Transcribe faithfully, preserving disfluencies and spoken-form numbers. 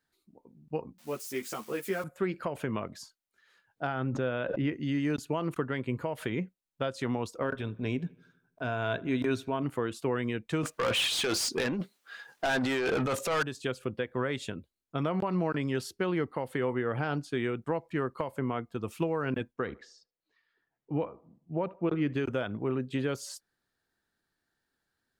what, what's the example? If you have three coffee mugs and uh, you, you use one for drinking coffee, that's your most urgent need. Uh, you use one for storing your toothbrushes in, and you, the third is just for decoration. And then one morning you spill your coffee over your hand, so you drop your coffee mug to the floor and it breaks. What what will you do then? Will you just